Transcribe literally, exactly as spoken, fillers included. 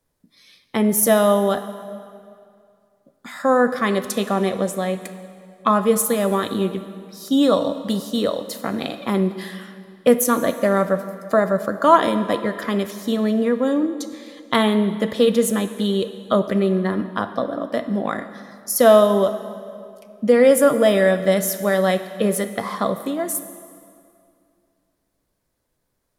And so her kind of take on it was like, obviously I want you to heal, be healed from it. And it's not like they're ever forever forgotten, but you're kind of healing your wound, and the pages might be opening them up a little bit more. So there is a layer of this where, like, is it the healthiest?